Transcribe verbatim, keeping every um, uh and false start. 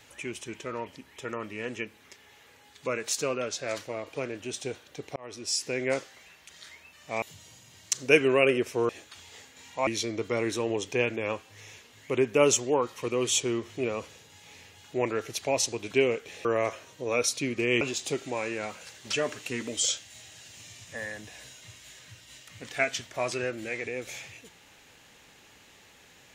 choose to turn on the, turn on the engine. But it still does have uh, plenty just to, to power this thing up. Uh, they've been running it for days and the battery's almost dead now. But it does work for those who, you know, wonder if it's possible to do it. For uh, the last two days, I just took my uh, jumper cables and attached it positive, negative.